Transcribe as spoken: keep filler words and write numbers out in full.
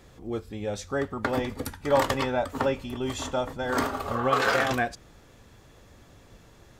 with the uh, scraper blade, get off any of that flaky loose stuff there, and run it down that